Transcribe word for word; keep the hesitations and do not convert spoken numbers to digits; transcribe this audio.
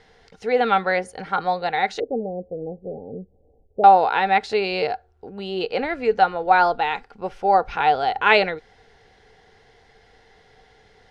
three of the members in Hot Mulligan are actually from Lansing, Michigan. So I'm actually, we interviewed them a while back before Pilot. I interviewed